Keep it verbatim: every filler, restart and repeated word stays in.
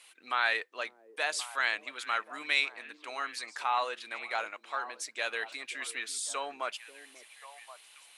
my like best friend. He was my roommate in the dorms in college, and then we got an apartment together. He introduced me to so much